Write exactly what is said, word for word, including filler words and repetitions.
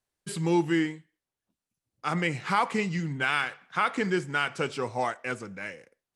this movie, I mean, how can you not, how can this not touch your heart as a dad?